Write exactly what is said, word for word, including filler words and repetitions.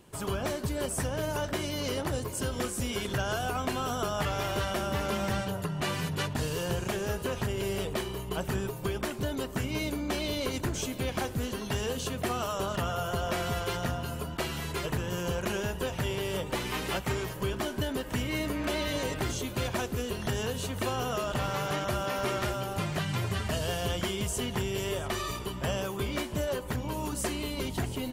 زواج ساقي متغزي عمارة الربحي عفف وضد مثيمي تشبيحة في الشفارة الربحي عفف وضد مثيمي تشبيحة في الشفارة أي سليع أوي دفوسي